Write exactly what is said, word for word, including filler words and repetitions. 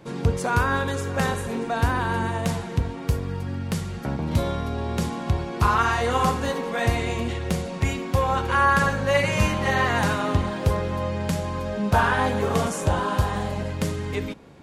But time is passing by. I often pray before I lay down by your side. If you